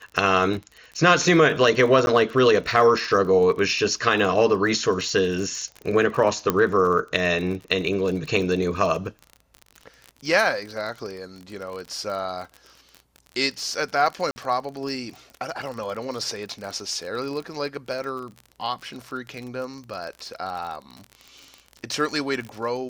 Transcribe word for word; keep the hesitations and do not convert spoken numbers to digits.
Um, it's not so much like it wasn't like really a power struggle. It was just kind of all the resources went across the river, and, and England became the new hub. Yeah, exactly. And, you know, it's uh, it's at that point probably, I, I don't know, I don't want to say it's necessarily looking like a better option for a kingdom, but um, it's certainly a way to grow